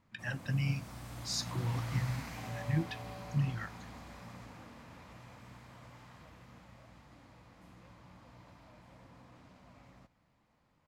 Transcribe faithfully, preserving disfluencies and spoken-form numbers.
Anthony School in Minot, New York.